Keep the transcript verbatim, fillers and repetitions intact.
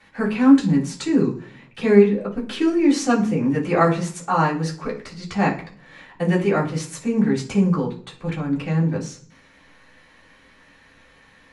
Her countenance, too, carried a peculiar something that the artist's eye was quick to detect, and that the artist's fingers tingled to put on canvas.